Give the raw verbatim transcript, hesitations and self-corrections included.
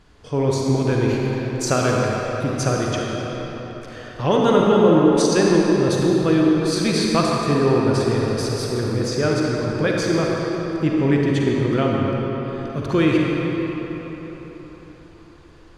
holost modernih careva i carića. A onda na globalnu scenu nastupaju svi spasitelji ovoga svijeta sa svojim mesijanskim kompleksima i političkim programima, od kojih